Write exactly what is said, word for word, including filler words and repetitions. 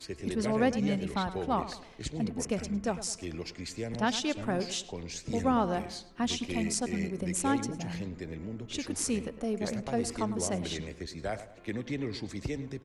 It was already nearly five o'clock, and it was getting dusk. But as she approached, or rather, as she came suddenly within sight of them, she could see that they were in close conversation.